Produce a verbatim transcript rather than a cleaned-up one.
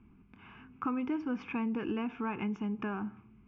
Commuters were stranded left right and centre